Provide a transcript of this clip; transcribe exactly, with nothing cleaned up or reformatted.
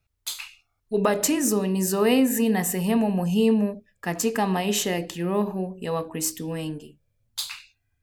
Ubatizo ni zoezi na sehemu muhimu katika maisha ya kiroho ya Wakristo wengi.